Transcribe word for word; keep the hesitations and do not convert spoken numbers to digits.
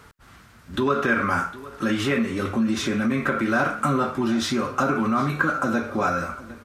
Dur a terme la higiene i el condicionament capil·lar en la posició ergonòmica adequada.